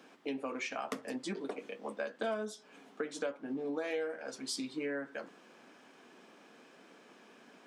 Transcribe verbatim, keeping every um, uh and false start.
in Photoshop and duplicate it. What that does, brings it up in a new layer, as we see here.